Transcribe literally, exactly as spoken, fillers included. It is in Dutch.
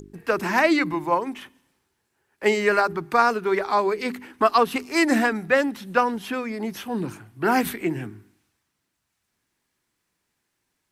dat hij je bewoont en je je laat bepalen door je oude ik. Maar als je in hem bent, dan zul je niet zondigen. Blijf in hem.